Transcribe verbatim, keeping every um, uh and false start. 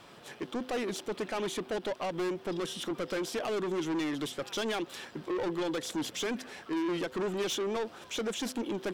Tutaj spotykamy się po to, aby podnosić kompetencje, ale również wymieniać doświadczenia, oglądać swój sprzęt, jak również no, przede wszystkim integrować